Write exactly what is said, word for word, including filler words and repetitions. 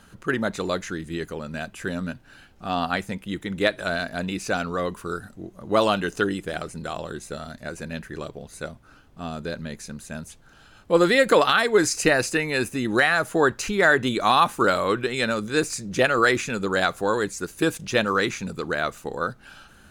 pretty much a luxury vehicle in that trim. And uh, I think you can get a, a Nissan Rogue for well under thirty thousand dollars uh, as an entry level. So uh, that makes some sense. Well, the vehicle I was testing is the RAV four T R D Off-Road. You know, this generation of the RAV four, it's the fifth generation of the RAV four.